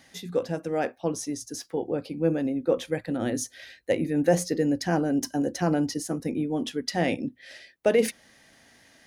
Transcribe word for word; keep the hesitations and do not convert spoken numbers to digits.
You've got to have the right policies to support working women, and you've got to recognise that you've invested in the talent, and the talent is something you want to retain. But if